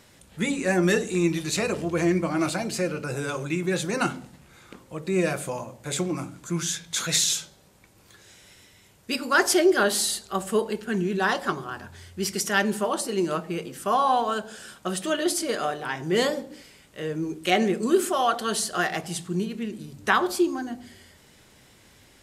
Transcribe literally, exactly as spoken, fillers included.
Vi er med i en lille teatergruppe herinde på Randers Egnsteater, der hedder Olivias Venner. Og det er for personer plus tres. Vi kunne godt tænke os at få et par nye legekammerater. Vi skal starte en forestilling op her i foråret, og hvis du har lyst til at lege med, øhm, gerne vil udfordres og er disponibel i dagtimerne,